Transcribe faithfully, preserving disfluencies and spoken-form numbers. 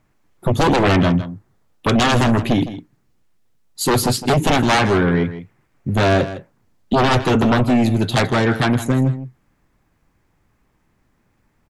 completely random, but none of them repeat. So it's this infinite library that, you know, like the, the monkeys with the typewriter kind of thing?